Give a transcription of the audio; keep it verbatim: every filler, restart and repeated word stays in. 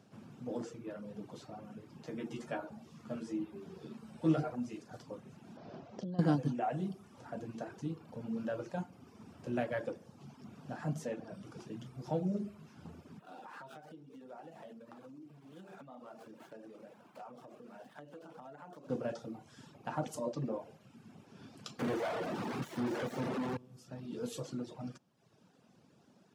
بقول في جرام يدو كسران تجديد كان كمزي كل كمزي هتقول تلاقى العلي حد من تحتي كم من دابلكا تلاقى قبل لحد سيد هذا الكتيج وهو حقيقي اللي عليه حي غير حمامات في الخليج تعال خبر معي حي فتح على حق قبرات خلنا لحد صوت له في الحفر في الصوت اللي صانت